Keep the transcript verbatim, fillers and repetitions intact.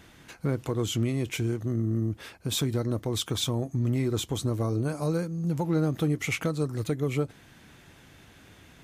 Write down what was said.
Porozumienie czy Solidarna Polska są mniej rozpoznawalne, ale w ogóle nam to nie przeszkadza, dlatego że